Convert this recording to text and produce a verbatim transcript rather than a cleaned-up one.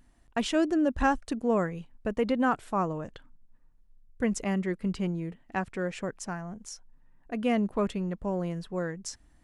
I showed them the path to glory, but they did not follow it," Prince Andrew continued, after a short silence, again quoting Napoleon's words.